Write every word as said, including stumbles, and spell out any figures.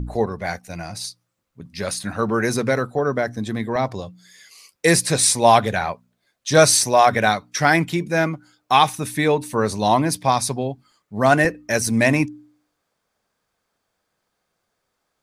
quarterback than us, with Justin Herbert is a better quarterback than Jimmy Garoppolo, is to slog it out. Just slog it out. Try and keep them off the field for as long as possible. Run it as many